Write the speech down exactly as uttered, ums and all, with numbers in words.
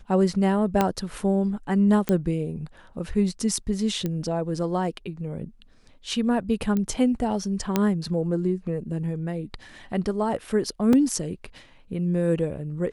I was now about to form another being, of whose dispositions I was alike ignorant. She might become ten thousand times more malignant than her mate, and delight for its own sake in murder and re-